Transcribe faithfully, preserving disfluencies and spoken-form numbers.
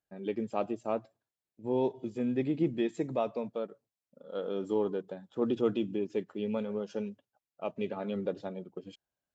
लेकिन साथ ही साथ वो ज़िंदगी की बेसिक बातों पर अ, ज़ोर देते हैं। छोटी-छोटी बेसिक ह्यूमन इमोशन अपनी कहानियों में दर्शाने की कोशिश